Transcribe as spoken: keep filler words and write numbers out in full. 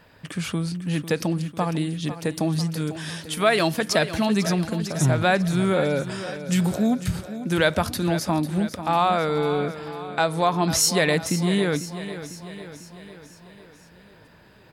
quelque chose, j'ai peut-être envie de parler, j'ai peut-être envie de... Tu vois, et en fait, il y a plein d'exemples comme ça. Ça va de, euh, du groupe, de l'appartenance à un groupe, à euh, avoir un psy à la télé... Euh,